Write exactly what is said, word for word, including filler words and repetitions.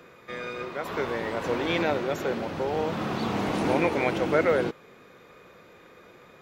El gasto de gasolina, el gasto de motor, uno como chofer, el